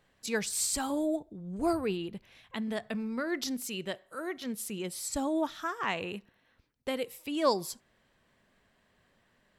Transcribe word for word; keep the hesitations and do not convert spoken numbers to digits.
You're so worried, and the emergency, the urgency is so high that it feels